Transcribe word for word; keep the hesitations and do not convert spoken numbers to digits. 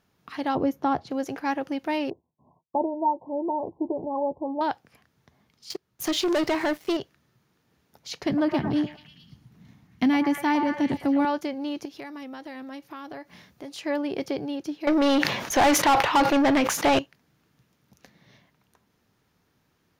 I'd always thought she was incredibly brave, but in that moment, she didn't know where to look. She, so she looked at her feet. She couldn't look at me. And I decided that if the world didn't need to hear my mother and my father, then surely it didn't need to hear me. So I stopped talking the next day.